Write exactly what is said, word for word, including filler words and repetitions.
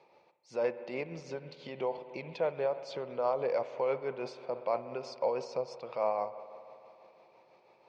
Seitdem sind jedoch internationale Erfolge des Verbandes äußerst rar.